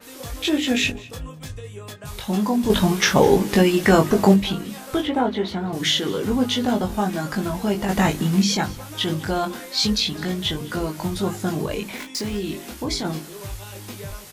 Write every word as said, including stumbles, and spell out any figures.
这就是同工不同酬的一个不公平。不知道就相安无事了，如果知道的话呢，可能会大大影响整个心情跟整个工作氛围。所以我想